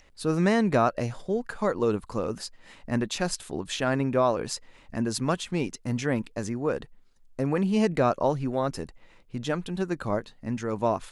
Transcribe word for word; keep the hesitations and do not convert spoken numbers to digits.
So the man got a whole cartload of clothes, and a chest full of shining dollars, and as much meat and drink as he would. And when he had got all he wanted, he jumped into the cart and drove off.